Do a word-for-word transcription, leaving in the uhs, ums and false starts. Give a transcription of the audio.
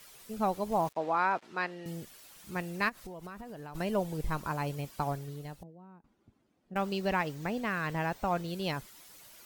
ซึ่งเขาก็บอกเขาว่ามันมันน่ากลัวมากถ้าเกิดเราไม่ลงมือทำอะไรในตอนนี้นะเพราะว่าเรามีเวลาอีกไม่นานนะแล้วตอนนี้เนี่ย